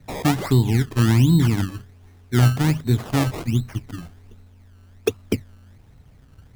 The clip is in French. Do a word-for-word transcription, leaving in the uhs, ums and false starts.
Transféré pendant une journée. La page de force d'équipement.